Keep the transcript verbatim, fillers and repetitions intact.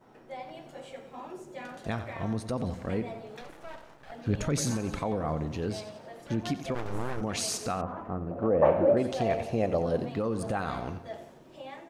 Then you push your palms down to yeah, the ground. Almost double, right? We have twice as many power outages. We keep throwing more and more stuff on the grid. The grid can't handle it. It goes down.